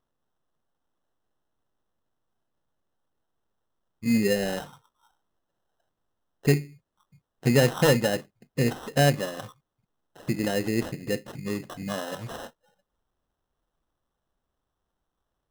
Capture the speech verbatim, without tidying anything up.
Yeah. Because I heard that this other civilization that moved to Mars